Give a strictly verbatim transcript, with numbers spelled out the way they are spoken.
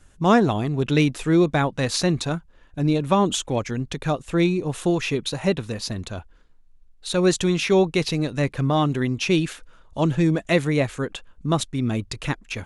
My line would lead through about their centre and the advanced squadron to cut three or four ships ahead of their centre, so as to ensure getting at their commander-in-chief, on whom every effort must be made to capture.